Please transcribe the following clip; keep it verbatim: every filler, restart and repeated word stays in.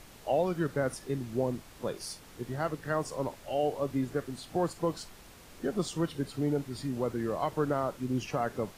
all of your bets in one place. If you have accounts on all of these different sports books, you have to switch between them to see whether you're up or not. You lose track of